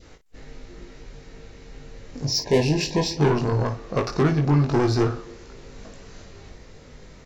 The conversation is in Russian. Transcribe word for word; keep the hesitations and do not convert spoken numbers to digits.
Скажи, что сложного? Открыть бульдозер.